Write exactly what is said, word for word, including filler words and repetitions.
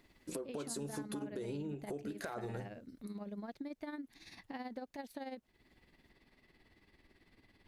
pode ser um futuro bem complicado, né؟